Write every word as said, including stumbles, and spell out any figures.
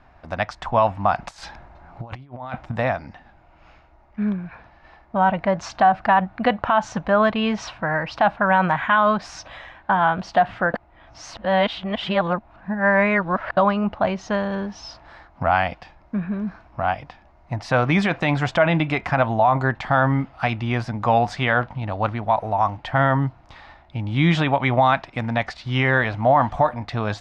for the next twelve months. What do you want then? Mm. A lot of good stuff. Got good possibilities for stuff around the house, um, stuff for going places. Right. Mm-hmm. Right. And so these are things we're starting to get kind of longer term ideas and goals here. You know, what do we want long term? And usually what we want in the next year is more important to us